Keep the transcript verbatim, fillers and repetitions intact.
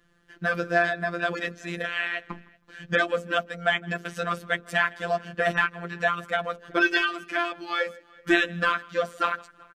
Never that, never that, we didn't see that. There was nothing magnificent or spectacular that happened with the Dallas Cowboys, but the Dallas Cowboys did knock your socks